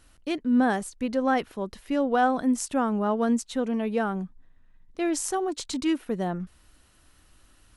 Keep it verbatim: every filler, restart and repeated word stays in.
It must be delightful to feel well and strong while one's children are young. There is so much to do for them.